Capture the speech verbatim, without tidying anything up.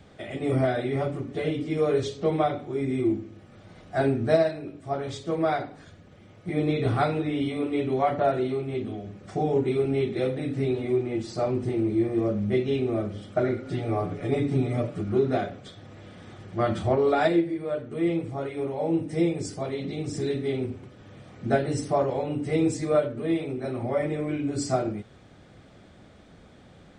and you have, you have to take your stomach with you. And then for a stomach, you need hungry, you need water, you need food, you need everything, you need something, you are begging or collecting or anything, you have to do that. But whole life you are doing for your own things, for eating, sleeping, that is for own things you are doing, then when you will do service?